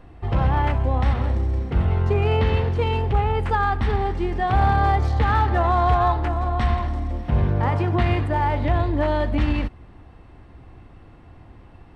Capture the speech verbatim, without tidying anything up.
快活，尽情挥洒自己的笑容，爱情会在任何地方。